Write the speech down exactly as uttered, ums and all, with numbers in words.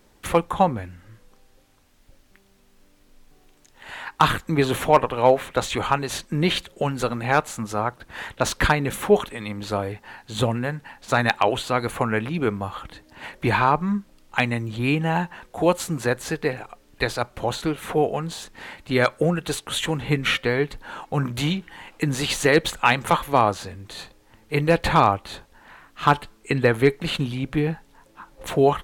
vollkommen. Achten wir sofort darauf, dass Johannes nicht unseren Herzen sagt, dass keine Furcht in ihm sei, sondern seine Aussage von der Liebe macht. Wir haben einen jener kurzen Sätze der, des Apostels vor uns, die er ohne Diskussion hinstellt und die in sich selbst einfach wahr sind. In der Tat hat in der wirklichen Liebe Furcht